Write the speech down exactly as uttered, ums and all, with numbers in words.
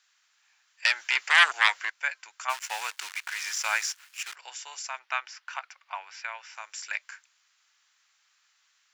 And people who are prepared to come forward to be criticized should also sometimes cut ourselves some slack.